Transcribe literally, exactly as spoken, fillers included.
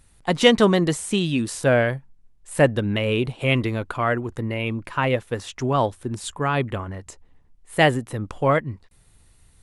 "A gentleman to see you, sir," said the maid, handing a card with the name Caiaphas Dwelf inscribed on it. "Says it's important."